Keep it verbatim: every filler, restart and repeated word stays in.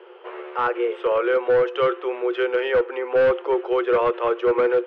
आगे। साले मास्टर, तू मुझे नहीं अपनी मौत को खोज रहा था जो मैंने